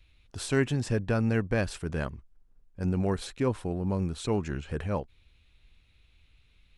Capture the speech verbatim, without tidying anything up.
The surgeons had done their best for them, and the more skillful among the soldiers had helped.